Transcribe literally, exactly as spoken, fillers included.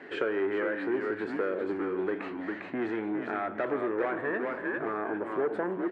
Show you here actually, so just a, a little bit of a lick using uh, doubles of the right hand uh, on the floor tom.